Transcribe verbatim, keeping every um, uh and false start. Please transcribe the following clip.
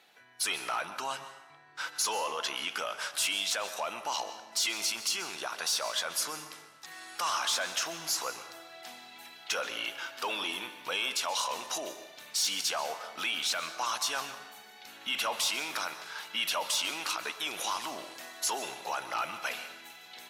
最南端坐落着一个群山环抱、清新静雅的小山村——大山冲村。这里东临梅桥横瀑，西角骊山八江，一条平坦一条平坦的硬化路纵贯南北，